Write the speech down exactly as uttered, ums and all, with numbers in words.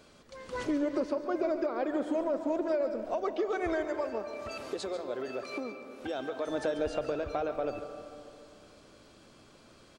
यो त सबैजना त्यो हाडीको स्वरमा स्वर मिलाउँछन्। अब के गर्ने नयाँ नेपालमा? यसो गरौँ घरबेटी बा, यो हाम्रो कर्मचारीलाई सबैलाई पाला पाला